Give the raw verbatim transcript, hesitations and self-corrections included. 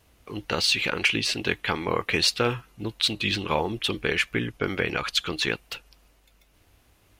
und das sich anschließende Kammerorchester nutzen diesen Raum zum Beispiel beim Weihnachtskonzert.